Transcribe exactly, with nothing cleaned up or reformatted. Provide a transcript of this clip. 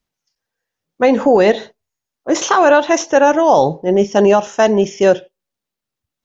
Mae'n hwyr, oes llawer o rhestr ar ôl neu wnaethon ni orffen neithiwr?